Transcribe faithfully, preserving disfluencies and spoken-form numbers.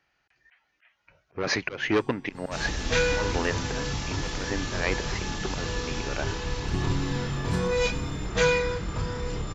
La situació continua sent molt dolenta i no presenta gaires símptomes de millora.